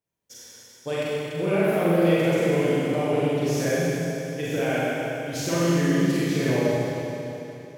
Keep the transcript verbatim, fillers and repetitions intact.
Like, what I found really interesting what you about what you just said is that you started your YouTube channel